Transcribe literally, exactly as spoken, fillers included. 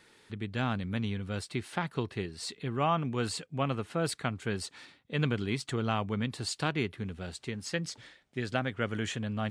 to be done in many university faculties. Iran was one of the first countries in the Middle East to allow women to study at university, and since the Islamic Revolution in nineteen